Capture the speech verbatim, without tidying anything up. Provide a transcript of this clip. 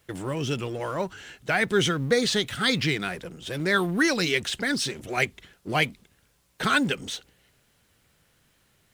Rosa DeLauro, diapers are basic hygiene items, and they're really expensive, like like condoms.